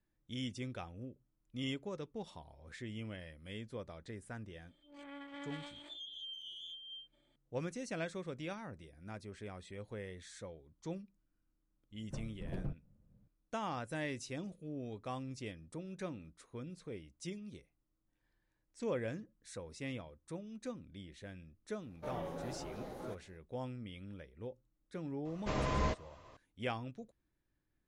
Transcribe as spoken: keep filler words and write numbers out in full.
一经感悟，你过得不好是因为没做到这三点，终极。我们接下来说说第二点，那就是要学会守中。易经言：大哉前乎，刚健中正，纯粹精也。做人首先要中正立身，正道之行，做事光明磊落。正如孟子所说：养不